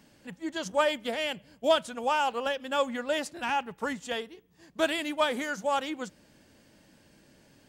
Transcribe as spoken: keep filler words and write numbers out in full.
If you just waved your hand once in a while to let me know you're listening, I'd appreciate it. But anyway, here's what he was.